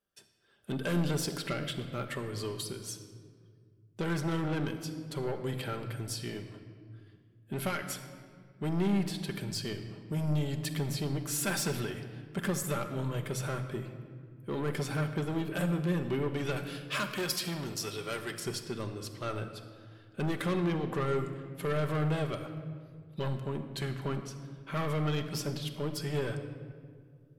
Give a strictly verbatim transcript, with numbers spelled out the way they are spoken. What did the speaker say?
and endless extraction of natural resources. There is no limit to what we can consume. In fact, we need to consume. We need to consume excessively, because that will make us happy. It will make us happier than we've ever been. We will be the happiest humans that have ever existed on this planet. And the economy will grow forever and ever. One point, two points, however many percentage points a year.